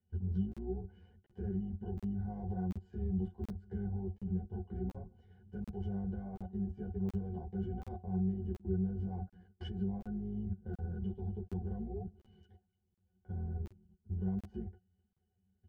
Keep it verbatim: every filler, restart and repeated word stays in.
dílu, který probíhá v rámci Boskovického týdne pro klima. Ten pořádá iniciativa Zelená peřina a my děkujeme za přizvání do tohoto programu. V rámci